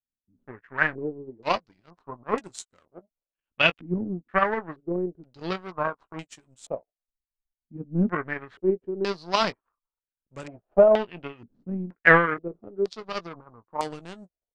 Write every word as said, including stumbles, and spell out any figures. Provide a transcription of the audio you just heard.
which ran over the audience when they discovered that the old feller was going to deliver that speech himself. He had never made a speech in his life, but he fell into the same error that hundreds of other men have fallen in,